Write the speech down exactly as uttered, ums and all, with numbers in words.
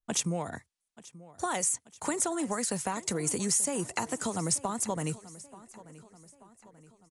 much more. Much more. Plus, Quince only works with factories that use safe, ethical, and responsible manufacturing.